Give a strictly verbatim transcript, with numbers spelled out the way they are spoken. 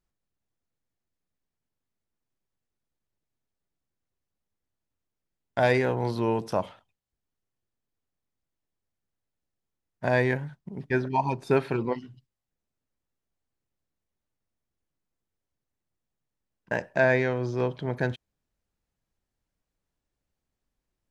ايوه مظبوط صح. ايوه كسب واحد صفر دول. ايوه بالظبط ما كانش.